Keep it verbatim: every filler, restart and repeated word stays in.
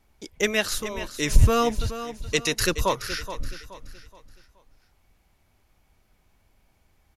Emerson et Forbes étaient très proches.